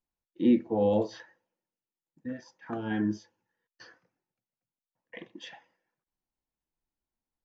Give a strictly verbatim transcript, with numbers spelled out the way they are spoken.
equals this times range.